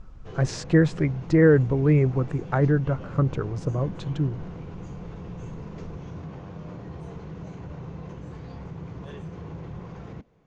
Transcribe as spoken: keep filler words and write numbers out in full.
I scarcely dared believe what the eider duck hunter was about to do.